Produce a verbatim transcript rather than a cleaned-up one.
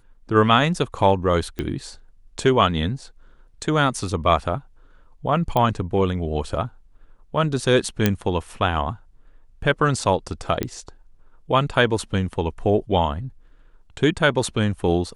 the remains of cold roast goose, two onions, two ounces of butter, one pint of boiling water, one dessertspoonful of flour, pepper and salt to taste, one tablespoonful of port wine, two tablespoonfuls